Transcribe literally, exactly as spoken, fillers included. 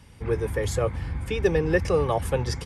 with the fish. So feed them in little and often, just